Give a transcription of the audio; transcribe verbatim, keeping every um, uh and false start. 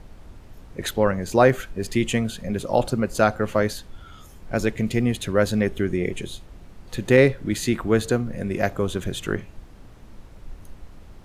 exploring his life, his teachings, and his ultimate sacrifice as it continues to resonate through the ages. Today, we seek wisdom in the echoes of history.